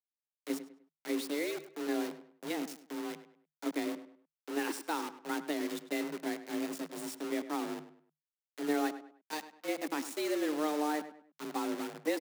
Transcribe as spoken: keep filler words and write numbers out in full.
Are you serious? And they're like, yes. And I'm like, okay. And then I stop right there, just dead. I guess like, is this going to be a problem? And they're like, I, if I see them in real life, I'm bothered by this